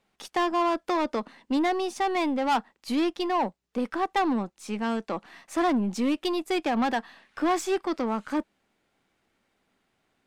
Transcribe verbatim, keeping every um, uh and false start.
北側とあと南斜面では樹液の出方も違うと。さらに樹液についてはまだ詳しいこと分かって